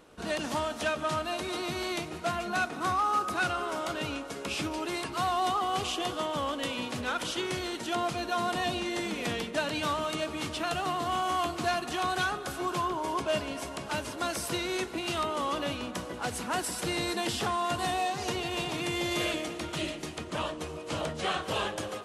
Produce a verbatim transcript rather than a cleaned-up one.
دلها جوانه‌ای بر لبها ترانه‌ای شوری عاشقانه‌ای نقشی جاودانه‌ای ای دریای بیکران در جانم فرو بریز از مستی پیاله‌ای از هستی نشانه‌ای